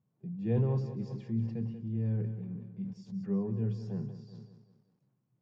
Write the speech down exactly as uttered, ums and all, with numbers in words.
The genus is treated here in its broader sense.